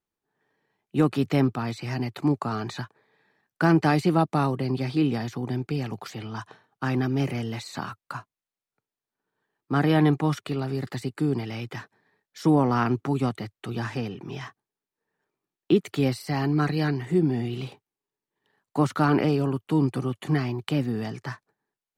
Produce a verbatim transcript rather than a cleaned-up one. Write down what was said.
Joki tempaisi hänet mukaansa, kantaisi vapauden ja hiljaisuuden pieluksilla aina merelle saakka. Mariannen poskilla virtasi kyyneleitä, suolaan pujotettuja helmiä. Itkiessään Marian hymyili. Koskaan ei ollut tuntunut näin kevyeltä,